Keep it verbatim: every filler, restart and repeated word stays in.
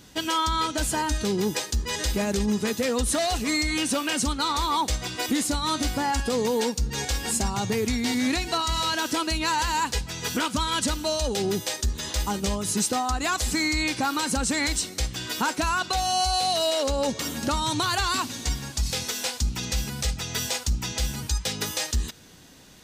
Não dá certo. Quero ver teu sorriso mesmo não estando perto. Saber ir embora também é prova de amor. A nossa história fica, mas a gente acabou. Tomara